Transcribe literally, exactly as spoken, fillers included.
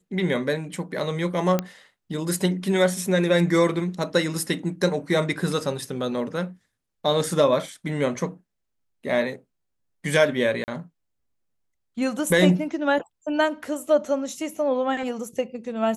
Bilmiyorum, benim çok bir anım yok ama Yıldız Teknik Üniversitesi'nde hani ben gördüm. Hatta Yıldız Teknik'ten okuyan bir kızla tanıştım ben orada. Anısı da var. Bilmiyorum, çok yani güzel bir yer ya. Yıldız Ben Teknik Üniversitesi'nden kızla tanıştıysan o zaman Yıldız Teknik